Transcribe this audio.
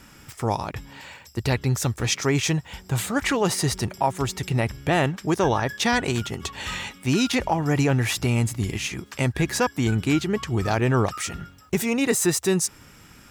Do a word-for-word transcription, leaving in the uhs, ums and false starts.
Fraud. Detecting some frustration, the virtual assistant offers to connect Ben with a live chat agent. The agent already understands the issue and picks up the engagement without interruption. If you need assistance,